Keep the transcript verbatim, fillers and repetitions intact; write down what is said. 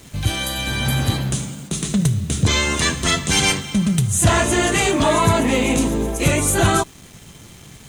Saturday morning, it's the